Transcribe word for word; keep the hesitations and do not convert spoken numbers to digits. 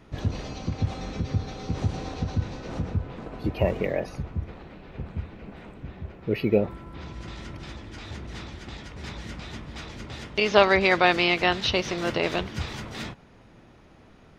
She can't hear us. Where'd she go? She's over here by me again, chasing the David.